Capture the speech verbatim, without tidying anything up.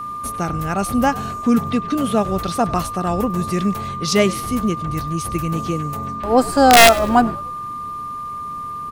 арасында көлікте күн ұзақ отырса бастары ауырып өздерін жайсыз сезінетіндерін естіген екен. Осы